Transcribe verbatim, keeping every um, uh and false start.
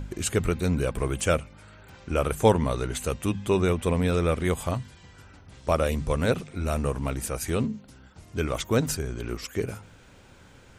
es que pretende aprovechar la reforma del Estatuto de Autonomía de La Rioja para imponer la normalización del vascuence, del euskera.